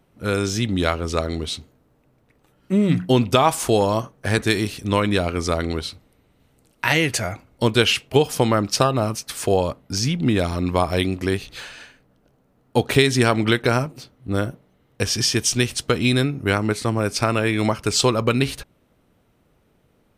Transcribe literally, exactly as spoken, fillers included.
äh, sieben Jahre sagen müssen. Mm. Und davor hätte ich neun Jahre sagen müssen. Alter. Und der Spruch von meinem Zahnarzt vor sieben Jahren war eigentlich, okay, Sie haben Glück gehabt, ne? Es ist jetzt nichts bei Ihnen, wir haben jetzt nochmal eine Zahnreinigung gemacht, das soll aber nicht